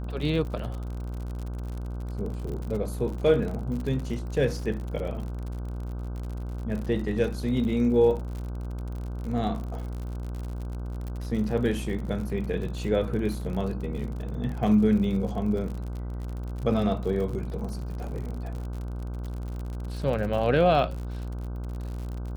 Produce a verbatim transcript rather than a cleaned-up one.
取り入れようかな。そうそう。だからそうかるのは本当にちっちゃいステップからやっていて、じゃあ次リンゴ、まあ、普通に食べる習慣ついたら、じゃあ違うフルーツと混ぜてみるみたいなね。半分リンゴ、半分バナナとヨーグルト混ぜて食べるみたいな。そうね、まあ俺は、